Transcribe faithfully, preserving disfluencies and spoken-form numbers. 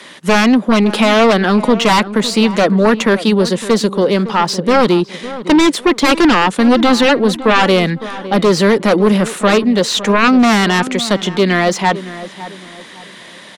Then, when Carol and Uncle Jack perceived that more turkey was a physical impossibility, the meats were taken off and the dessert was brought in, a dessert that would have frightened a strong man after such a dinner as had